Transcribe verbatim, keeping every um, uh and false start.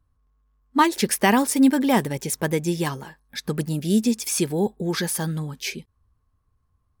Мальчик старался не выглядывать из-под одеяла, чтобы не видеть всего ужаса ночи.